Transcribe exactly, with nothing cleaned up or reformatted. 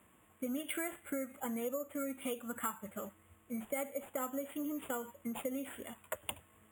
Demetrius proved unable to retake the capital, instead establishing himself in Cilicia.